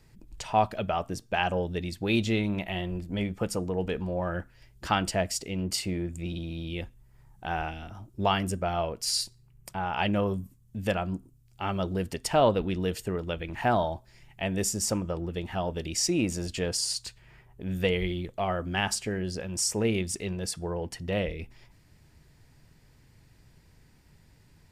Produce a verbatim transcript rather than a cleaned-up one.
talk about this battle that he's waging, and maybe puts a little bit more context into the uh, lines about, uh, I know that I'm I'm a live to tell that we lived through a living hell. And this is some of the living hell that he sees, is just they are masters and slaves in this world today.